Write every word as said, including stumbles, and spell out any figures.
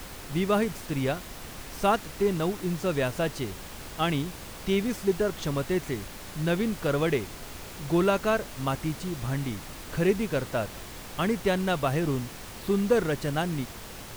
विवाहित स्त्रिया सात ते नऊ इंच व्यासाचे आणि तेवीस लिटर क्षमतेचे नवीन करवडे, गोलाकार मातीची भांडी खरेदी करतात आणि त्यांना बाहेरून सुंदर रचनांनी